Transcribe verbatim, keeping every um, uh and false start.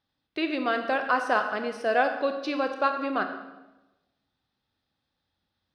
ती विमानतळ आसा आनी सरळ कोच्ची वचपाक विमान